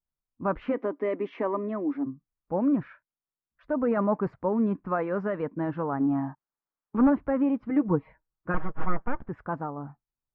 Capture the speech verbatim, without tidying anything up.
Вообще-то ты обещала мне ужин, помнишь? Чтобы я мог исполнить твое заветное желание. Вновь поверить в любовь. Кажется, так ты сказала.